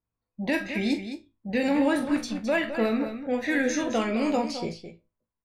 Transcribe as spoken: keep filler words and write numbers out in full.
Depuis, de nombreuses boutiques Bolcom ont vu le jour dans le monde entier.